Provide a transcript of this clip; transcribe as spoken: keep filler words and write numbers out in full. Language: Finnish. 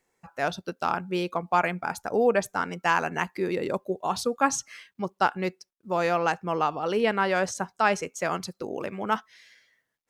että jos otetaan viikon parin päästä uudestaan, niin täällä näkyy jo joku asukas, mutta nyt voi olla, että me ollaan vaan liian ajoissa, tai sitten se on se tuulimuna.